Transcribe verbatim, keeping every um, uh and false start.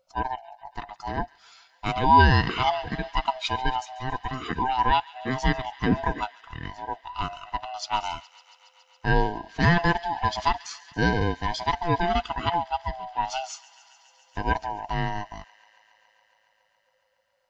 برضه التربية يعني هو أحيانا بنبقى مشرفة صغيرة طريقة حلوة وراء وزي ما نتكلم لك يعني بالنسبة لي فهي برضه لو سافرت فلو سافرت وغيرك كان حلو جدا ولذيذ فبرضه